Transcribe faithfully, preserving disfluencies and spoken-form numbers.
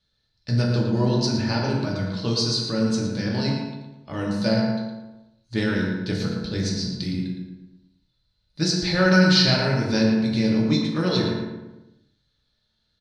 and that the worlds inhabited by their closest friends and family are in fact very different places indeed. This paradigm-shattering event began a week earlier,